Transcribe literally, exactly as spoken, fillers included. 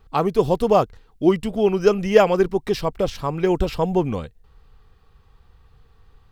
আমি তো হতবাক! ওইটুকু অনুদান দিয়ে আমাদের পক্ষে সবটা সামলে ওঠা সম্ভব নয়।